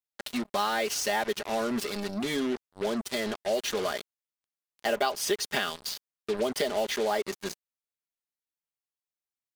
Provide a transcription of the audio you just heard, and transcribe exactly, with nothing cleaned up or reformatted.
you buy Savage arms in the new one ten Ultralight. At about six pounds, the one ten Ultralight is the